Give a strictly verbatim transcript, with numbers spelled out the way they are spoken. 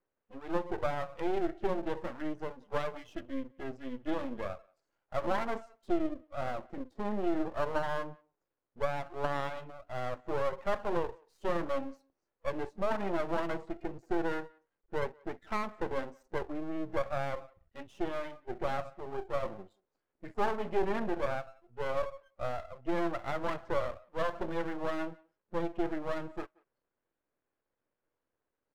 And we looked about eight or ten different reasons why we should be busy doing that. I want us to uh, continue along that line uh, for a couple of sermons. And this morning I want us to consider the, the confidence that we need to have in sharing the gospel with others. Before we get into that, the, uh, again, I want to welcome everyone, thank everyone for